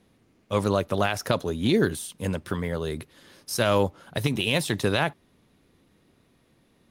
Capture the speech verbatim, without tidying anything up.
over like the last couple of years in the Premier League. So I think the answer to that